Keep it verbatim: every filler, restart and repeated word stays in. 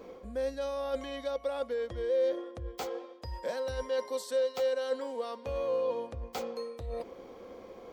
Melhor amiga pra beber, ela é minha conselheira no amor.